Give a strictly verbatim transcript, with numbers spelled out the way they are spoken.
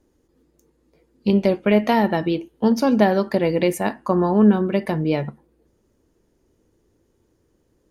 Interpreta a David, un soldado que regresa como un hombre cambiado.